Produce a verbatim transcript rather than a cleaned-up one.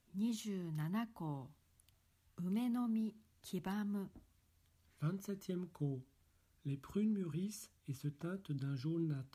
にじゅうななこう梅の実黄ばむ。vingt-septième cours. Les prunes mûrissent et se teintent d'un jaunâtre.